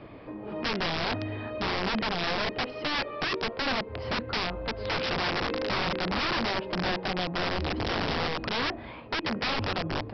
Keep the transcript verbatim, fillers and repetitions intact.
Ну да, выбирала это все. И потом вот слегка подсушивала электронную бумагу, чтобы трава была совсем мокрая. И тогда уже работает.